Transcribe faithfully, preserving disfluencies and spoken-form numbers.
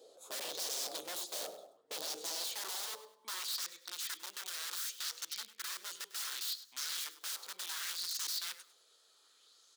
foi realizado no estado. O Grupo Nacional, mas segue com o segundo maior estoque de empregos do país, mais de quatro milhões e seiscentos